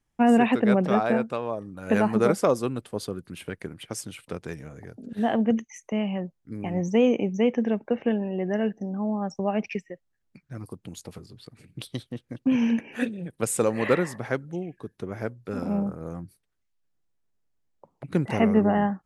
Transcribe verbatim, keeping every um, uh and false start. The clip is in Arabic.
بعد راحت ست جت معايا المدرسة طبعا، في هي لحظة. المدرسة أظن اتفصلت، مش فاكر، مش حاسس إني شفتها تاني بعد كده. لا بجد تستاهل. يعني أمم. ازاي ازاي تضرب طفل لدرجة ان هو صباعه يتكسر؟ أنا كنت مستفز بصراحة. بس لو مدرس بحبه كنت بحب، مم. آه، ممكن بتاع تحبي العلوم. بقى.